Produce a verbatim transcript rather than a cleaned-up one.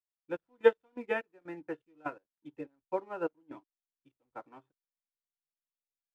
Les fulles són llargament peciolades i tenen forma de ronyó, i són carnoses.